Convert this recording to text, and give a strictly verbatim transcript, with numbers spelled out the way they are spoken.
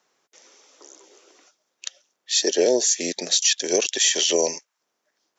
сериал фитнес четвертый сезон